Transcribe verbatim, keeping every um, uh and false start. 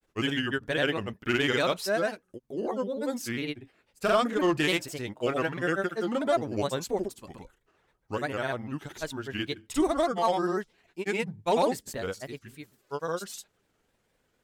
whether you're betting on a big upset or a one seed, it's time to go dancing on America's number one sportsbook. Right now, new customers get two hundred dollars in bonus bets if you first